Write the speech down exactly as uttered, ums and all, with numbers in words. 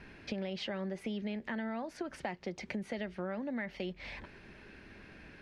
Later on this evening and are also expected to consider Verona Murphy